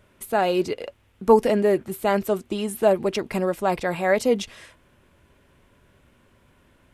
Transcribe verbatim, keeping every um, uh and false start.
side, both in the, the sense of these that which kind of reflect our heritage,